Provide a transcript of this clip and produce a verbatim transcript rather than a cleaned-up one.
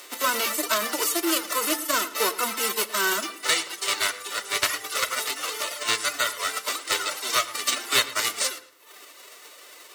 Toàn đến dự án bộ xét nghiệm Covid giả của công ty Việt Á. Đây chỉ là một cái thẻ rất là mang tính nội bộ, người dân đòi hỏi có thể là phù hợp với chính quyền và hình sự.